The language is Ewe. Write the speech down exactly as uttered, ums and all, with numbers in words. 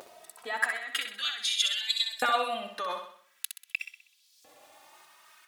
Yakayake doa dzidzɔ na nyatawo ŋutɔ.